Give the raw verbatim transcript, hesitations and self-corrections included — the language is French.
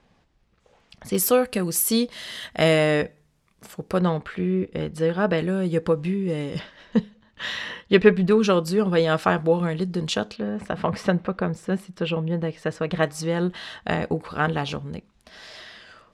C'est sûr que aussi, euh, faut pas non plus euh, dire « Ah, ben là, il a pas bu... Euh... » Il n'y a pas bu d'eau aujourd'hui, on va y en faire boire un litre d'une shot, là. Ça ne fonctionne pas comme ça. C'est toujours mieux que ça soit graduel euh, au courant de la journée.